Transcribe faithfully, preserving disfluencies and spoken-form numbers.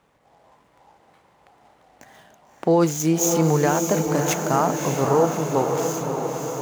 поззи симулятор качка в роблокс